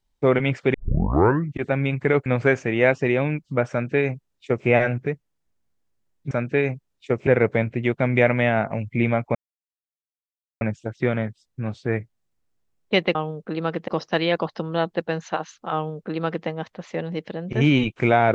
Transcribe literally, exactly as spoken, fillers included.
Sobre mi experiencia, yo también creo que, no sé, sería, sería un bastante choqueante, bastante choque de repente yo cambiarme a, a un clima con, con estaciones, no sé. Que te, a un clima que te costaría acostumbrarte, pensás, a un clima que tenga estaciones diferentes. Y claro.